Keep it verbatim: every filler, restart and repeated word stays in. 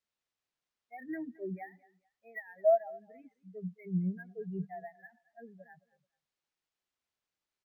Fer-ne un collar era alhora un risc d'obtenir una collita d'arraps als braços.